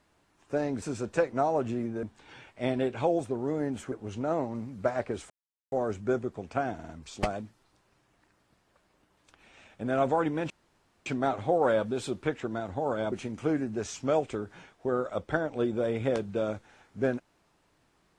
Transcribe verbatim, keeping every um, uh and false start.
things. This is a technology that, and it holds the ruins that was known back as far as biblical times. Slide. And then I've already mentioned Mount Horeb. This is a picture of Mount Horeb, which included this smelter where apparently they had uh, been